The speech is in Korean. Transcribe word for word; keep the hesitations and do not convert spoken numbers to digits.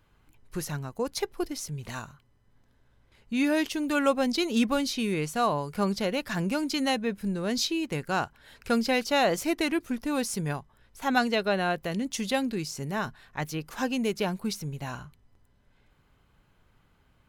부상하고 체포됐습니다. 유혈 충돌로 번진 이번 시위에서 경찰의 강경 진압에 분노한 시위대가 경찰차 세 대를 불태웠으며 사망자가 나왔다는 주장도 있으나 아직 확인되지 않고 있습니다.